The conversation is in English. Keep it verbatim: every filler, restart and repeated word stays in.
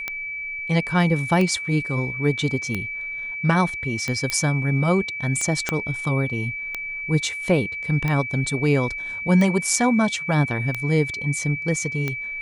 In a kind of vice-regal rigidity, mouthpieces of some remote ancestral authority, which fate compelled them to wield when they would so much rather have lived in simplicity,